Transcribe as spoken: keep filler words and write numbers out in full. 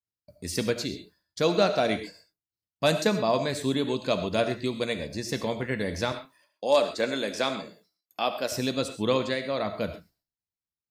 इससे बचिए। चौदह तारीख पंचम भाव में सूर्य बुध का बुधादित्य योग बनेगा, जिससे कॉम्पिटेटिव एग्जाम और जनरल एग्जाम में आपका सिलेबस पूरा हो जाएगा और आपका